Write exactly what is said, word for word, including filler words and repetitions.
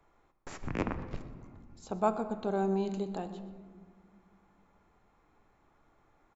собака которая умеет летать